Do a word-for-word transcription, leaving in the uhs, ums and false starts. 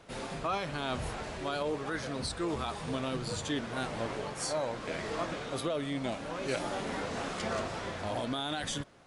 I have my old original school hat from when I was a student at Hogwarts. Oh, okay. As well, you know. Yeah. Oh man, action.